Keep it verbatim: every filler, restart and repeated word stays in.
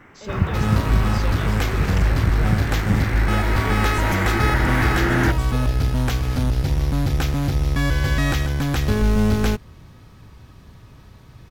So nice. So nice.